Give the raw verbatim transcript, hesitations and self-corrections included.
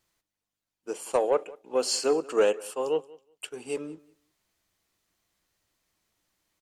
The thought was so dreadful to him.